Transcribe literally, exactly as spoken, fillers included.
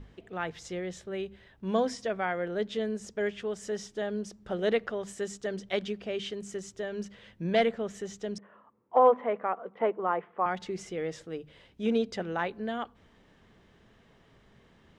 life seriously. Most of our religions, spiritual systems, political systems, education systems, medical systems, all take, our, take life far too seriously. You need to lighten up.